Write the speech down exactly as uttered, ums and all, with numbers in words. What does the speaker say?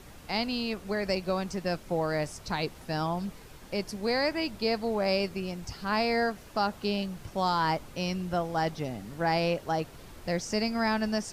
any where they go into the forest type film, it's where they give away the entire fucking plot in the legend, right? Like, they're sitting around in this